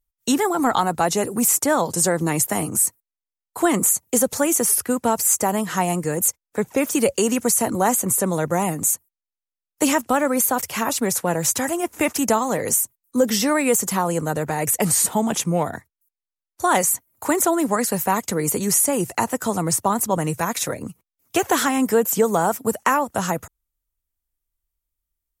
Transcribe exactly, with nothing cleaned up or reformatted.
Even when we're on a budget, we still deserve nice things. Quince is a place to scoop up stunning high-end goods for fifty to eighty percent less than similar brands. They have buttery soft cashmere sweaters starting at fifty dollars, luxurious Italian leather bags, and so much more. Plus, Quince only works with factories that use safe, ethical, and responsible manufacturing. Get the high-end goods you'll love without the high price.